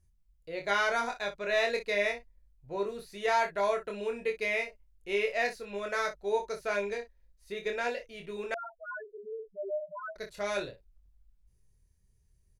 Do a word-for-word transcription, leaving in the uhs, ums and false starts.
एगारह अप्रैलकेँ Borussia डॉर्टमुण्डकेँ as मोनाकोक सङ्ग signal Iduna पार्कमे खेलयबाक छल।